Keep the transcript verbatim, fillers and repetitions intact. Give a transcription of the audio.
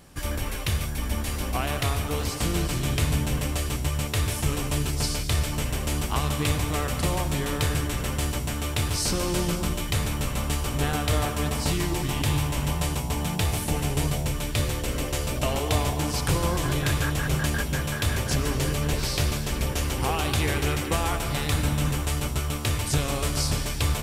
Ayran dostuz I've been part of your soul. Never meant to be full. Along is corridors. I hear the barking dogs.